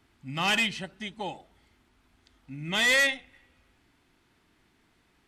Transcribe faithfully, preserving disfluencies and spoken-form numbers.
नारी शक्ति को नए